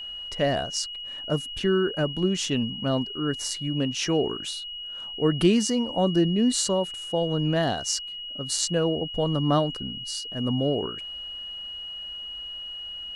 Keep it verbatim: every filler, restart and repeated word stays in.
task of pure ablution round earth's human shores, or gazing on the new soft fallen mask of snow upon the mountains and the moors.